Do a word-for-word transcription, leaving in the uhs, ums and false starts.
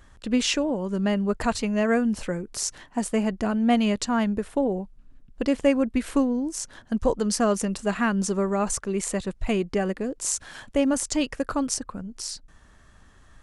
To be sure, the men were cutting their own throats, as they had done many a time before, but if they would be fools, and put themselves into the hands of a rascally set of paid delegates, they must take the consequence.